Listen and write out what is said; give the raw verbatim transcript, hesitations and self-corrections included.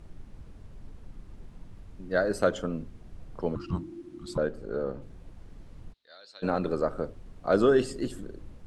Ja, ist halt schon komisch, ne? Ist halt, äh, ja, ist halt eine andere Sache. Also ich, ich